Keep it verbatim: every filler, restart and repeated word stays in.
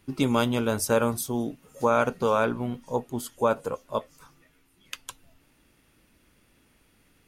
Ese último año lanzaron su cuarto álbum, Opus cuatro, Op.